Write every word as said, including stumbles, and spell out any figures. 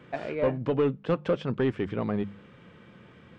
Uh, yeah. But, but we'll t touch on it briefly if you don't mind.